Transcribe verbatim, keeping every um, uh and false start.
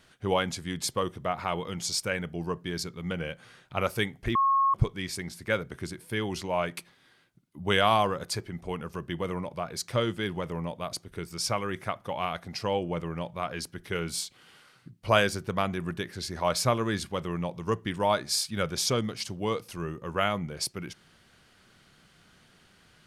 who I interviewed spoke about how unsustainable rugby is at the minute. And I think people put these things together because it feels like we are at a tipping point of rugby, whether or not that is COVID, whether or not that's because the salary cap got out of control, whether or not that is because players are demanding ridiculously high salaries, whether or not the rugby rights, you know, there's so much to work through around this, but it's